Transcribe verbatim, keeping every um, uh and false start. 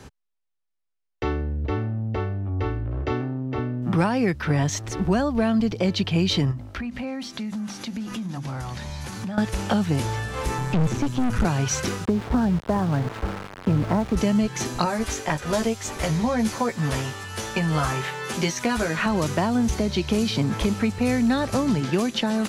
Briarcrest's well-rounded education prepares students to be in the world, not of it. In seeking Christ, they find balance in academics, arts, athletics, and more importantly, in life. Discover how a balanced education can prepare not only your child